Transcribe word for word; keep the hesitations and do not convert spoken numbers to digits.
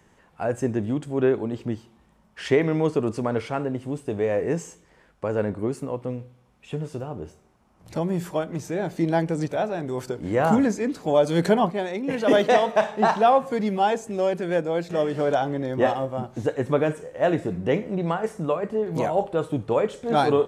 als er interviewt wurde und ich mich schämen musste oder zu meiner Schande nicht wusste, wer er ist, bei seiner Größenordnung. Schön, dass du da bist. Tommy, freut mich sehr. Vielen Dank, dass ich da sein durfte. Ja. Cooles Intro. Also wir können auch gerne Englisch, aber ich glaube, ich glaub, für die meisten Leute wäre Deutsch, glaube ich, heute angenehmer. Ja, aber jetzt mal ganz ehrlich, so, denken die meisten Leute überhaupt, ja. dass du Deutsch bist? Nein. Oder